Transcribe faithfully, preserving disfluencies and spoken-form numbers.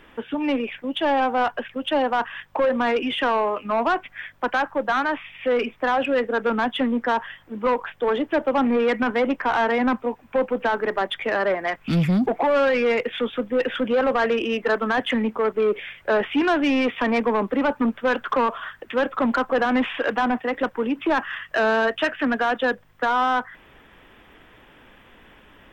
sumnjivih slučajeva, slučajeva kojima je išao novac, pa tako danas se istražuje gradonačelnika zbog Stožica. To vam je jedna velika arena poput Zagrebačke arene, uh-huh. u kojoj je, su sudjelovali i gradonačelnikovi e, sinovi sa njegovom privatnom tvrtko, tvrtkom, kako je danas, danas rekla policija. E, čak se nagađa da